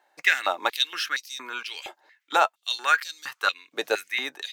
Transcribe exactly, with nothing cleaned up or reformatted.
الكهنة ما كانوش ميتين من الجوع، لا، الله كان مهتم بتسديد